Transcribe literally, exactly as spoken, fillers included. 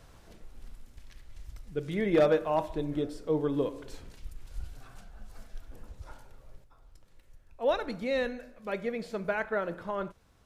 the beauty of it often gets overlooked. I want to begin by giving some background and context